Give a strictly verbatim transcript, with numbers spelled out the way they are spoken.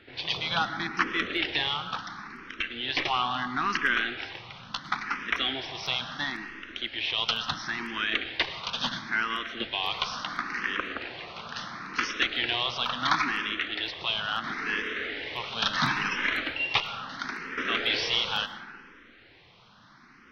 If you got fifty fifty down and you just want to learn nose grind, it's almost the same thing. Keep your shoulders the same way, parallel to the box, and just stick your nose like a nose nanny and just play around with it. Hopefully this video will help you see how to